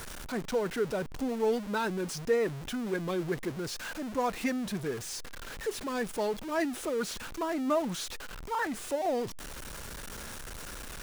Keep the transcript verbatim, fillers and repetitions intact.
I tortured that poor old man that's dead, too, in my wickedness, and brought him to this. It's my fault, mine first, mine most, my fault.